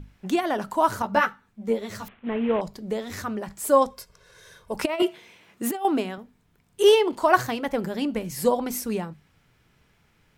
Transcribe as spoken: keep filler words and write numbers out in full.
הגיע ללקוח הבא דרך הפניות, דרך המלצות, אוקיי? זה אומר, אם כל החיים אתם גרים באזור מסוים,